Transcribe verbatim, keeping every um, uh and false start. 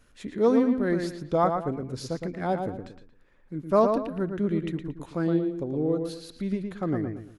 She early embraced the doctrine of the Second Advent and felt it her duty to proclaim the Lord's speedy coming.